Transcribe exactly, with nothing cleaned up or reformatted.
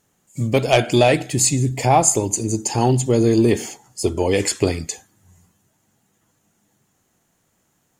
"But I'd like to see the castles in the towns where they live," the boy explained.